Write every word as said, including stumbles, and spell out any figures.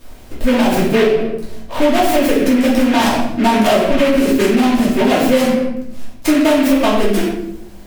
Thương mại dịch vụ. Khu đất xây dựng trung tâm thương mại nằm ở khu đô thị phía nam thành phố Hải Dương. Trung tâm sẽ có kiến trúc